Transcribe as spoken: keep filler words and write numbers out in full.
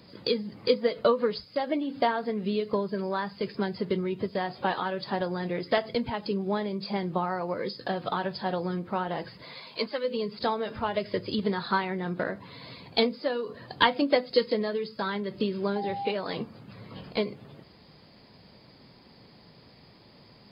is, is that over seventy thousand vehicles in the last six months have been repossessed by auto title lenders. That's impacting one in ten borrowers of auto title loan products. In some of the installment products, that's even a higher number. And so I think that's just another sign that these loans are failing. And